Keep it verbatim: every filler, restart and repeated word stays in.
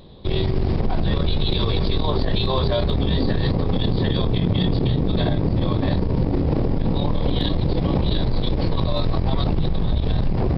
反正有滴滴流一起购车、离购车都不准车，都不准车流给别人钱，都在自由的。然后农民、新农民、新车和他们农民怎么里面，